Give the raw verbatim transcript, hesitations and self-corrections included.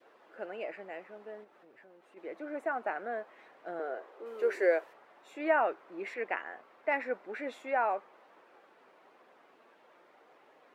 可能也是男生跟女生的区别，就是像咱们，呃，嗯、就是需要仪式感，但是不是需要